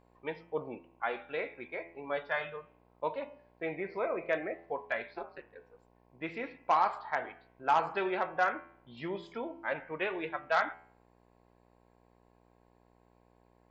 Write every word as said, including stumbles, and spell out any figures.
means wouldn't. I play cricket in my childhood. Okay. So in this way we can make four types of sentences. This is past habit. Last day we have done used to, and today we have done